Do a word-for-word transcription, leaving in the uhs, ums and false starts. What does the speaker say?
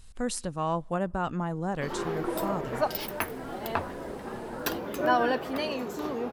First of all, what about my letter to your father? 나 원래 비냉이 육수